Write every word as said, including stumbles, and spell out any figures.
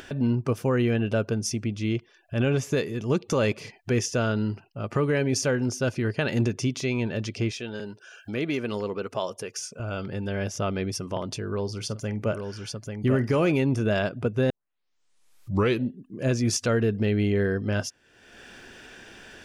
before you ended up in C P G. I noticed that it looked like, based on a program you started and stuff, you were kind of into teaching and education and maybe even a little bit of politics um, in there. I saw maybe some volunteer roles or something, but roles or something. You but, were going into that, but then right as you started maybe your master's,